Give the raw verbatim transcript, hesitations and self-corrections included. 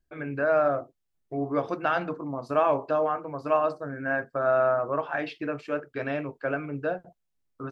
من ده. وبياخدنا عنده في المزرعة وبتاع، وعنده مزرعة أصلا هناك، فبروح أعيش كده في شوية الجنان والكلام من ده.